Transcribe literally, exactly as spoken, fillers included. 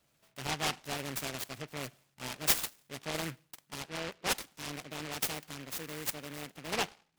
to have that drive-in service, but hopefully uh, this recording uh, will work, and it'll be on the website, and the C Ds will be made available.